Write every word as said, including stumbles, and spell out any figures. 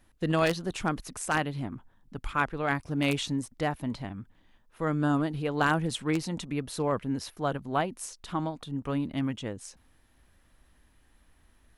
The noise of the trumpets excited him. The popular acclamations deafened him. For a moment he allowed his reason to be absorbed in this flood of lights, tumult, and brilliant images.